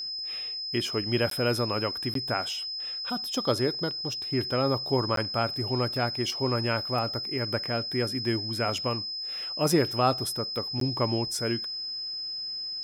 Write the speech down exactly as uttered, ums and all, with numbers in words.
És hogy mire fel ez a nagy aktivitás? Hát csak azért, mert most hirtelen a kormánypárti honatják és honanyák váltak érdekeltté az időhúzásban. Azért változtattak munkamódszerük,